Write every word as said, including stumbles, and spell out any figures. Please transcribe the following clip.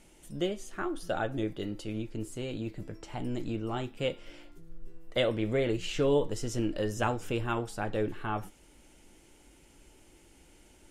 this house that I've moved into. You can see it, you can pretend that you like it. It'll be really short. This isn't a Zalfie house. I don't have